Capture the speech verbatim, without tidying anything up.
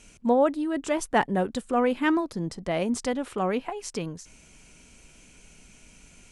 Maud, you addressed that note to Florrie Hamilton today instead of Florrie Hastings.